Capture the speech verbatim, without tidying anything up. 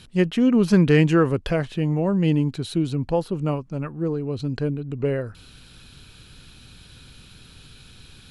Yet Jude was in danger of attaching more meaning to Sue's impulsive note than it really was intended to bear.